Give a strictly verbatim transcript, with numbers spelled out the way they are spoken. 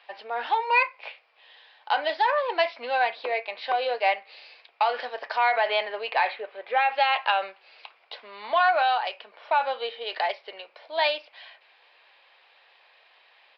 some more homework. Um, there's not really much new around here I can show you. Again, all the stuff with the car, by the end of the week I should be able to drive that. Um, tomorrow I can probably show you guys the new place.